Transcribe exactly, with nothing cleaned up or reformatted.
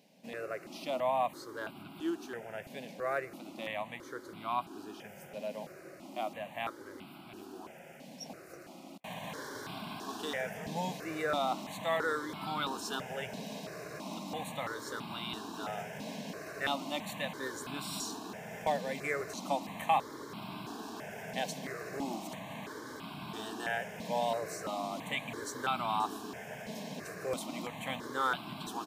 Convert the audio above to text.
that I can shut off so that in the future when I finish riding for the day, I'll make sure it's in the off position so that I don't have that happen anymore. Okay, I've removed the uh, starter recoil assembly, the pull starter assembly, and uh, now the next step is this part right here, which is called the cup. It has to be removed, and that involves uh, taking this nut off. Which of course, when you go to turn the nut, you just want